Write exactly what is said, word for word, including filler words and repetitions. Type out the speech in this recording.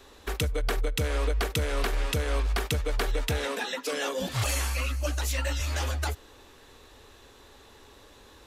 Dale chula bombea, que importa si eres linda o estás